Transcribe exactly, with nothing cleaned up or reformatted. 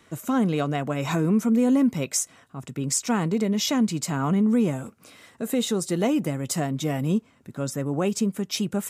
They're finally on their way home from the Olympics after being stranded in a shanty town in Rio. Officials delayed their return journey because they were waiting for cheaper flights.